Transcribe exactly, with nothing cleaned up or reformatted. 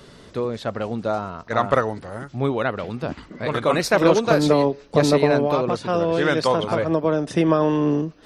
Esa pregunta. Gran ah, pregunta, ¿eh? Muy buena pregunta. Bueno, con esta pregunta cuando, sí, cuando, cuando ha pasado y le estás pasando por encima un